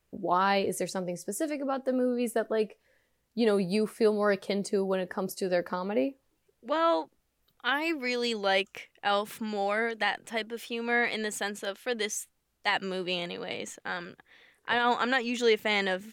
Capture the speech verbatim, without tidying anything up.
why? Is there something specific about the movies that, like, you know, you feel more akin to when it comes to their comedy? Well, I really like Elf more, that type of humor, in the sense of, for this, that movie anyways. Um, I don't, I'm not usually a fan of